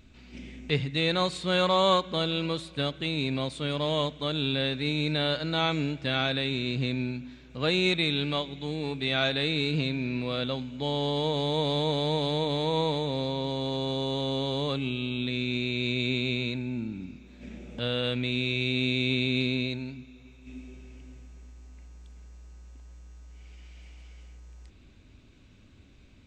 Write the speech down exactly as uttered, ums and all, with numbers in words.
اهدنا الصراط المستقيم صراط الذين أنعمت عليهم غير المغضوب عليهم ولا الضالين آمين.